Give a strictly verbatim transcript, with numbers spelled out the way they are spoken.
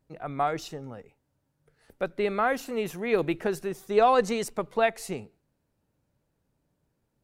emotionally. But the emotion is real because the theology is perplexing.